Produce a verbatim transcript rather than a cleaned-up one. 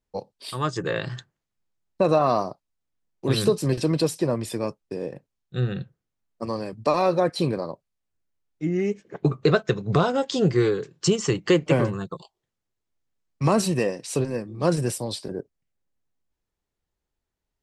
あ、マジで。ただ、俺一うん。つめちゃめちゃ好きなお店があって、うん。あのね、バーガーキングなの。えー、僕え、待って、僕、バーガーキング、人生一回行ってくるのうん。ないかも。マジで、それね、マジで損してる。